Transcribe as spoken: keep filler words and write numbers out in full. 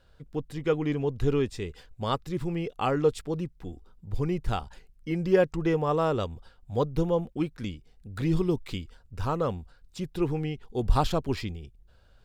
পত্রিকাগুলির মধ্যে রয়েছে মাতৃভূমি আর্লচপদিপ্পু, Vanitha, India today Malayalam, Madhyamam weekly, গৃহলক্ষ্মী, ধানম, চিত্রভূমি ও ভাষাপোশিনী।